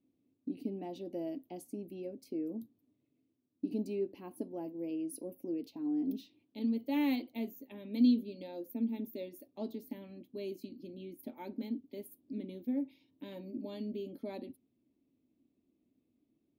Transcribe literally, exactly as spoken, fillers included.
You can measure the S C V O two. You can do passive leg raise or fluid challenge. And with that, as uh, many of you know, sometimes there's ultrasound ways you can use to augment this maneuver, um, one being carotid